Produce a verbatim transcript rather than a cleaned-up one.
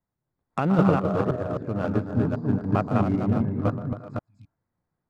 Andere Journalisten sind Massenmedien.